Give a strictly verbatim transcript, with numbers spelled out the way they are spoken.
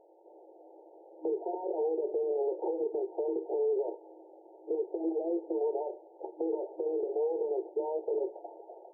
We thought I would have been in a critical state over. The simulation would have, would have been the more than exaggerated.